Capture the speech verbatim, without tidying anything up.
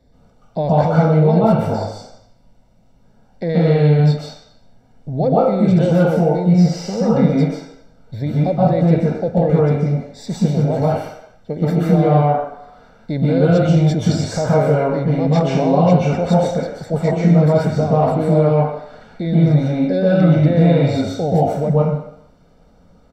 are coming alive for us. And what is therefore inside it the updated operating system of life? So if we are emerging to discover a much larger prospect of what human life is about, if we are in the early days of what